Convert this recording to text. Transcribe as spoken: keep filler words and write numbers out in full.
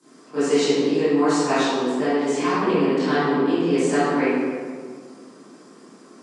Position even more special is that it is happening at a time when India celebrates